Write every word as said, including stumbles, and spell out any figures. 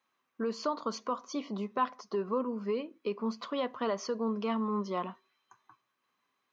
Le centre sportif du parc de Woluwe est construit après la Seconde Guerre mondiale.